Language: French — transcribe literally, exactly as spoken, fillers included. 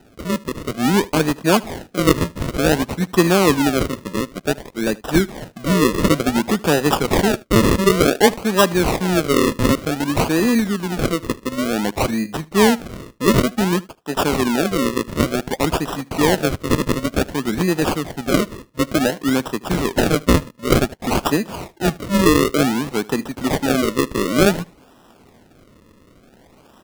Un des siens, c'est le plus commun au l'innovation, c'est peut-être la queue d'une sobriété qu'on a recherché. On retrouvera bien sûr le salle de lycée, le lieu de lycée, c'est Maxime Dupont, les sept minutes pour changer le monde, nous retrouvons avec Anne-Cécile Pierre, responsable du patron de l'innovation soudain, de cela une entreprise au fait de cette question, et puis un livre, quelle toutes les semaines avec lundi.